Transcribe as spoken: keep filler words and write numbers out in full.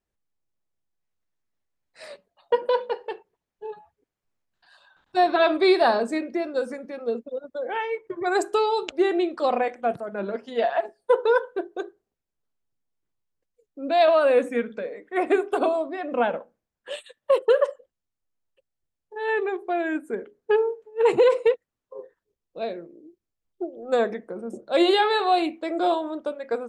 Te dan vida, sí entiendo, sí entiendo. Ay, pero estuvo bien incorrecta tu analogía. Debo decirte que estuvo bien raro. Ay, no puede ser. Bueno, no, qué cosas. Oye, ya me voy. Tengo un montón de cosas